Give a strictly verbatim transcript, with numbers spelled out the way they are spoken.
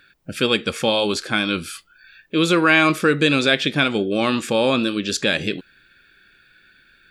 I feel like the fall was kind of, it was around for a bit. It was actually kind of a warm fall, and then we just got hit with